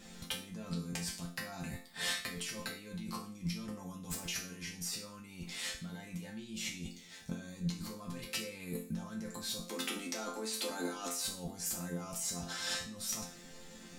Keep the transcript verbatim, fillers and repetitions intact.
un'opportunità dovete spaccare, che è ciò che io dico ogni giorno quando faccio le recensioni magari di amici, eh, dico ma perché davanti a questa opportunità questo ragazzo o questa ragazza non sta